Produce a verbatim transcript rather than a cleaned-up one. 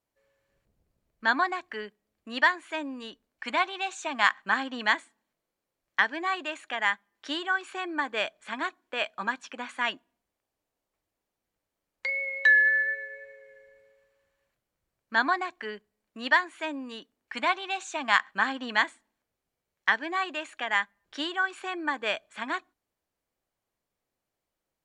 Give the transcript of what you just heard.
まもなくにばん線に下り列車が参ります。危ないですから黄色い線まで下がってお待ちください。まもなくにばん線に下り列車が参ります。危ないですから黄色い線まで下がって